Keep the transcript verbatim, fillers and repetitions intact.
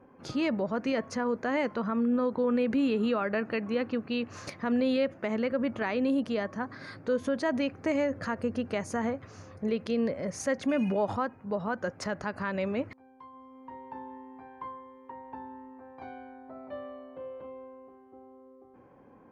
देखिए बहुत ही अच्छा होता है। तो हम लोगों ने भी यही ऑर्डर कर दिया क्योंकि हमने ये पहले कभी ट्राई नहीं किया था, तो सोचा देखते हैं खा के कि कैसा है। लेकिन सच में बहुत बहुत अच्छा था खाने में।